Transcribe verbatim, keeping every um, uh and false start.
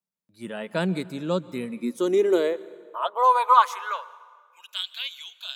गिरायकान घेतिल्लो देणगेचो निर्णय आगळो वेगळो आशिल्लो, पूण तांकां येवकार